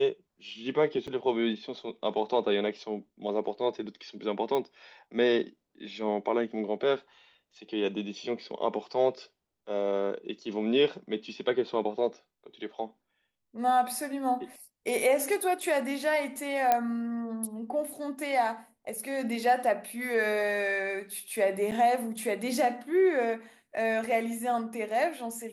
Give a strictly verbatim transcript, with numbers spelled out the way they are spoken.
Et je dis pas que toutes les propositions sont importantes, hein. Il y en a qui sont moins importantes et d'autres qui sont plus importantes. Mais j'en parlais avec mon grand-père, c'est qu'il y a des décisions qui sont importantes euh, et qui vont venir, mais tu sais pas qu'elles sont importantes quand tu les prends. Non, absolument. Et- Et est-ce que toi, tu as déjà été euh, confronté à... Est-ce que déjà, t'as pu, euh, tu, tu as des rêves ou tu as déjà pu euh, euh, réaliser un de tes rêves? J'en sais